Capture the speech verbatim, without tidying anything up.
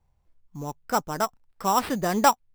மொக்க படம், காசு தண்டம்.